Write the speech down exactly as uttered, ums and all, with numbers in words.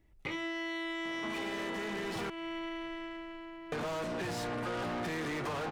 तेरी बात